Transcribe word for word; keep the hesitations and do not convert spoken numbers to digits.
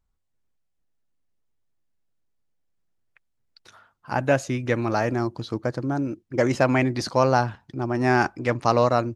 Ada sih game lain yang aku suka, cuman nggak bisa mainin di sekolah, namanya game Valorant.